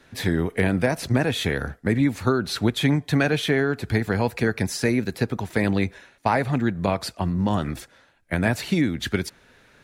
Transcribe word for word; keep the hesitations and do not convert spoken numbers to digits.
to, and that's Medi-Share. Maybe you've heard switching to Medi-Share to pay for healthcare can save the typical family five hundred bucks a month, and that's huge, but it's